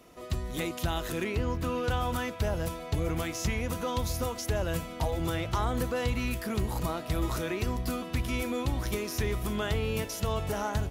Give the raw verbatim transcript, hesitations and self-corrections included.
Jy kla gereeld oor al my pelle, oor my sewe golfstokstelle. Al my aande by die kroeg maak jou gereeld ook bietjie moeg. Jy sê vir my ek's not te hard.